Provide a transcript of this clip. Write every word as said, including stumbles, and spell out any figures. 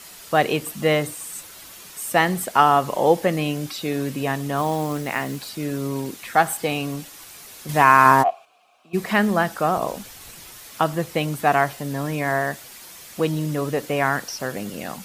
but it's this sense of opening to the unknown and to trusting that you can let go of the things that are familiar when you know that they aren't serving you.